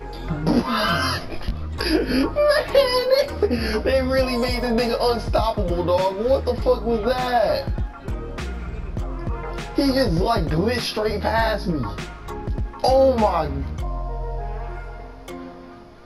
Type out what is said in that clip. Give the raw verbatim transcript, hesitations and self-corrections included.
Man, they really made this nigga unstoppable, dog. What the fuck was that? He just like glitched straight past me. Oh my